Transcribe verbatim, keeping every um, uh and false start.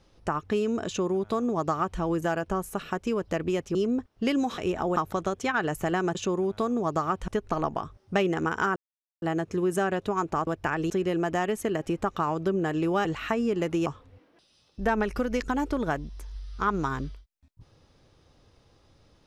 تعقيم شروط وضعتها وزارتا الصحة والتربية للمحقق أو المحافظة على سلامة شروط وضعتها الطلبة، بينما أعلنت الوزارة عن تعطيل المدارس التي تقع ضمن اللواء الحي الذي دعم الكردي. قناة الغد، عمان.